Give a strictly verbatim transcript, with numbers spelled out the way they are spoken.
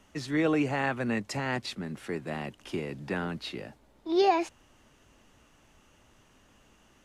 You really have an attachment for that kid, don't you? Yes.